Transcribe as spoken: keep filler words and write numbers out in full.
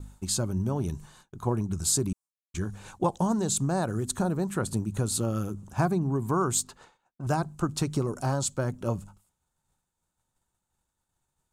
seven million, according to the city manager. Well, on this matter, it's kind of interesting because uh, having reversed that particular aspect of